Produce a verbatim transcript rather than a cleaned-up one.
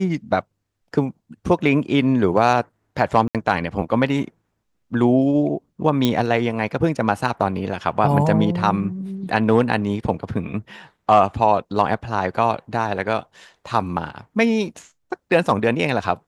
แบบคือพวก LinkedIn หรือว่าแพลตฟอร์มต่างๆเนี่ยผมก็ไม่ได้รู้ว่ามีอะไรยังไงก็เพิ่งจะมาทราบตอนนี้แหละครับว่าอ๋อมันจะมีทำอันนู้นอันนี้ผมก็เพิ่งเอ่อพอลองแอพพลายก็ได้แล้วก็ทำมาไม่สักเดือนสองเดือนนี่เองแหละครับ